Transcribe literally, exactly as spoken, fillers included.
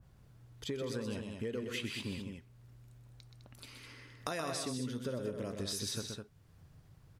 Přirozeně, jedou všichni. A já si můžu teda vybrat, jestli se